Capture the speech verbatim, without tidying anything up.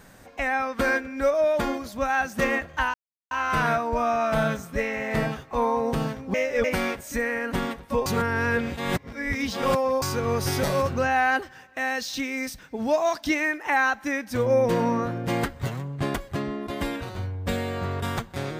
ever knows was that I, I was there, oh, waiting for one. You're so, so glad as she's walking out the door.